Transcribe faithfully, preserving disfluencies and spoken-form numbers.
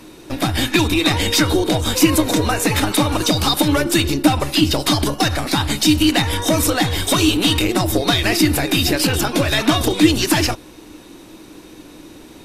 六敌呢是苦多，先从苦慢再看穿我的脚踏风软，最紧单我的一脚踏不出万丈山。基地呢黄丝呢回忆你给到府外来，现在地下是残怪来，能否与你再想？